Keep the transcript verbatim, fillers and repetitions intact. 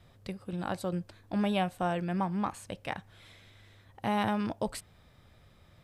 till skillnad, alltså om man jämför med mammas vecka. Um, och